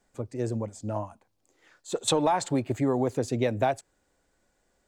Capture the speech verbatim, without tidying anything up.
conflict is and what it's not. So, so last week, if you were with us again, that's